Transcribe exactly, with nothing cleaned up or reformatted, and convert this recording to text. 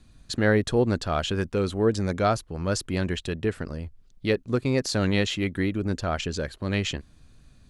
Mary told Natasha that those words in the Gospel must be understood differently, yet looking at Sonia, she agreed with Natasha's explanation.